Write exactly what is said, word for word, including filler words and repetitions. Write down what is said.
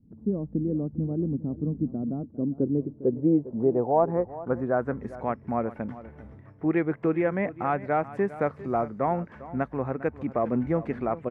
से ऑस्ट्रेलिया लौटने वाले मुसाफिरों की तादाद कम करने की तजवीज़ ज़ेर गौर है वज़ीर-ए-आज़म स्कॉट मॉरिसन। पूरे विक्टोरिया में आज रात से सख्त लॉकडाउन, नक्ल व हरकत की पाबंदियों के खिलाफ